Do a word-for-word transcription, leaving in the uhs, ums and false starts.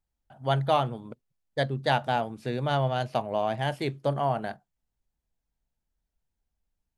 วันก่อนผมจตุจักรอะผมซื้อมาประมาณสองร้อยห้าสิบต้นอ่อนอ่ะ